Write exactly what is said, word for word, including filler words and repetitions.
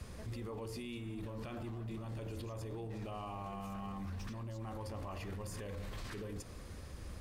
Un tiro così con tanti punti di vantaggio sulla seconda non è una cosa facile, forse credo